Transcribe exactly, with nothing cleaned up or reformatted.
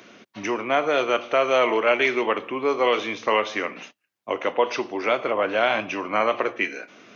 Jornada adaptada a l'horari d'obertura de les instal·lacions, el que pot suposar treballar en jornada partida.